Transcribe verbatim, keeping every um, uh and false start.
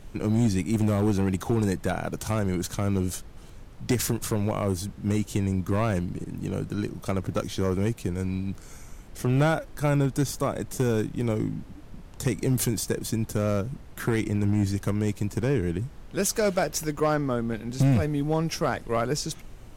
no music, even though I wasn't really calling it that at the time. It was kind of different from what I was making in grime, you know, the little kind of production I was making. And from that, kind of just started to, you know, take infant steps into creating the music I'm making today, really. Let's go back to the grime moment and just mm. play me one track, right? Let's just